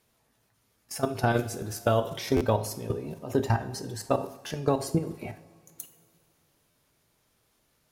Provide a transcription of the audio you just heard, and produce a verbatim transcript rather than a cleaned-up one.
Sometimes it is spelled Shingalsmealy, other times it is spelled Chingalsmealy.